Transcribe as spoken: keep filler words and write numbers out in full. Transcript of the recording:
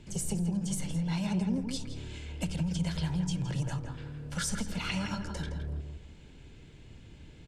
انت السجن وانت سليمه هيعدموكي، لكن وانت داخله وانت مريضه فرصتك في الحياه اكتر.